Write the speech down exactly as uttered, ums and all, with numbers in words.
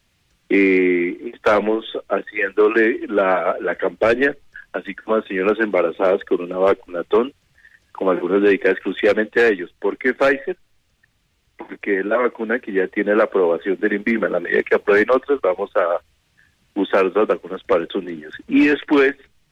Eh, estamos haciéndole la, la campaña, así como a señoras embarazadas con una vacunatón, como algunas dedicadas exclusivamente a ellos. ¿Por qué Pfizer? Porque es la vacuna que ya tiene la aprobación del INVIMA. A la medida que aprueben otras, vamos a usar otras vacunas para estos niños. Y después